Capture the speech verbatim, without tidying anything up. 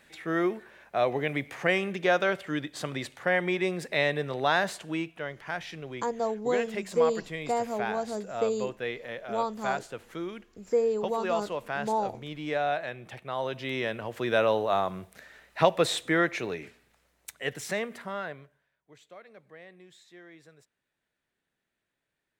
through. Uh, we're going to be praying together through the, some of these prayer meetings, and in the last week during Passion Week, we're going to take some opportunities to fast, uh, both a, a, a fast of food, hopefully also a fast more. of media and technology, and hopefully that'll um, help us spiritually. At the same time, we're starting a brand new series in the